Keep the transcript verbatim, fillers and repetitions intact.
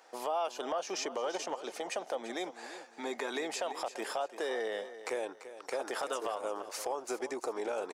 של משהו שברגע שמחליפים שם את המילים, מגלים שם חתיכת... כן, כן. חתיכת דבר. פרונט זה בדיוק המילה,